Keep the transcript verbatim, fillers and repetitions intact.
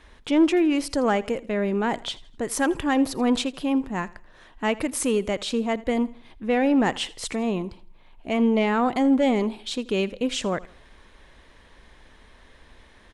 Ginger used to like it very much, but sometimes when she came back, I could see that she had been very much strained, and now and then she gave a short